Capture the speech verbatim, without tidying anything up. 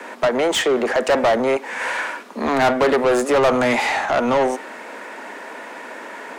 поменьше, или хотя бы они были бы сделаны, ну,